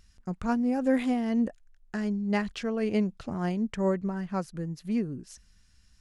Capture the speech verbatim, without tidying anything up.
Upon the other hand, I naturally inclined toward my husband's views.